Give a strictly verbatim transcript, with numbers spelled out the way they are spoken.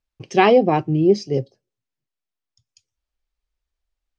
Op trije waarden ien sliept.